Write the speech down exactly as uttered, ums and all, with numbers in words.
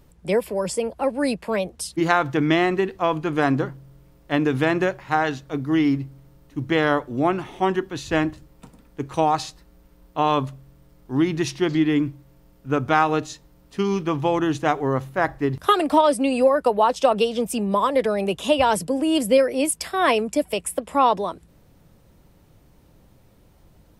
They're forcing a reprint. We have demanded of the vendor, and the vendor has agreed to bear one hundred percent the cost of redistributing the ballots to the voters that were affected. Common Cause New York, a watchdog agency monitoring the chaos, believes there is time to fix the problem.